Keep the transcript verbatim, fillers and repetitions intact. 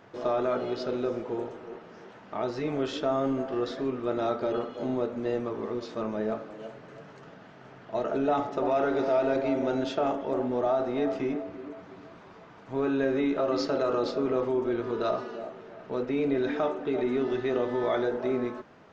सल्लल्लाहु अलैहि वसल्लम को अज़ीम शान रसूल बनाकर उम्मत में मबऊस फरमाया। और अल्लाह तबारक व तआला की मंशा और मुराद ये थी, हुवल्लज़ी अरसल रसूलहु बिल हुदा व दीनिल हक़्क़ि लियुज़हिरहु अला द्दीन